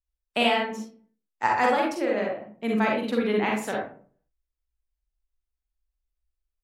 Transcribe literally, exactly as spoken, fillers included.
And I'd like to invite you to read an excerpt